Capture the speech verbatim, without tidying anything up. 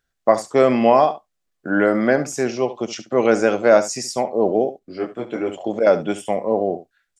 Parce que moi, le même séjour que tu peux réserver à six cents euros, je peux te le trouver à deux cents euros.